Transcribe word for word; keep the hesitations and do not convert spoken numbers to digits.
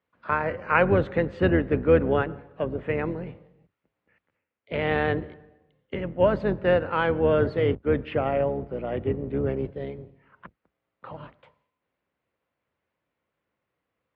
I, I was considered the good one of the family. And it wasn't that I was a good child, that I didn't do anything. I was caught.